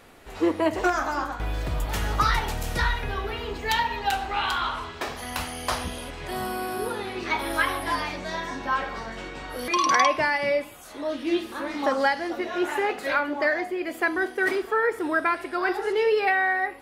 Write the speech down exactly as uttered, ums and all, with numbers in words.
I started the Winged Dragon of Raw! Alright guys, it's eleven fifty-six on Thursday, December thirty-first, and we're about to go into the new year.